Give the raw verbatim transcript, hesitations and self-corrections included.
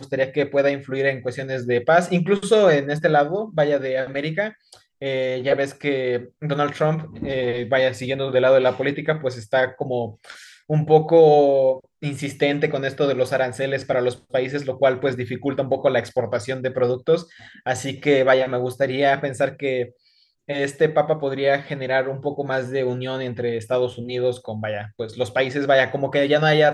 gustaría que pueda influir en cuestiones de paz, incluso en este lado, vaya de América. Eh, ya ves que Donald Trump, eh, vaya siguiendo del lado de la política, pues está como un poco insistente con esto de los aranceles para los países, lo cual pues dificulta un poco la exportación de productos. Así que vaya, me gustaría pensar que este papa podría generar un poco más de unión entre Estados Unidos con, vaya, pues los países, vaya, como que ya no haya